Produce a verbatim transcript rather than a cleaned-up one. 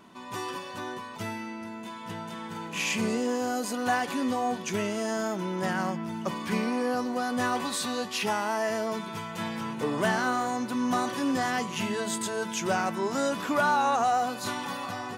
She's like an old dream now, appeared when I was a child. Around the mountain I used to travel across.